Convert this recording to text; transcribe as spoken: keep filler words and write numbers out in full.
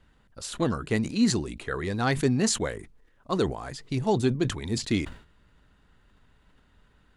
A swimmer can easily carry a knife in this way. Otherwise, he holds it between his teeth.